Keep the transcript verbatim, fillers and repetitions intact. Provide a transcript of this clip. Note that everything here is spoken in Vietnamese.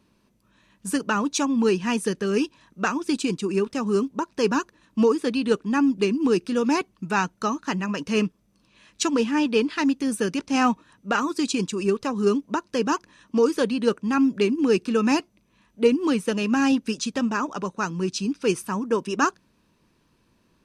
Dự báo trong mười hai giờ tới, bão di chuyển chủ yếu theo hướng Bắc Tây Bắc, mỗi giờ đi được năm đến mười ki lô mét và có khả năng mạnh thêm. Trong mười hai đến hai mươi tư giờ tiếp theo, bão di chuyển chủ yếu theo hướng Bắc Tây Bắc, mỗi giờ đi được năm đến mười ki lô mét. Đến mười giờ ngày mai, vị trí tâm bão ở vào khoảng mười chín phẩy sáu độ Vĩ Bắc,